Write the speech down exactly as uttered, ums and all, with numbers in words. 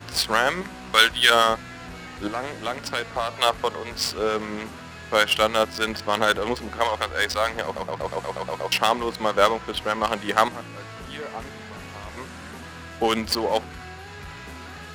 SRAM, weil die ja Lang Langzeitpartner von uns ähm, bei Standard sind, waren halt, da muss man, kann man auch ganz ehrlich sagen, ja, auch, auch, auch, auch, auch, auch, auch schamlos mal Werbung für SRAM machen, die haben halt, als wir angefangen haben und so auch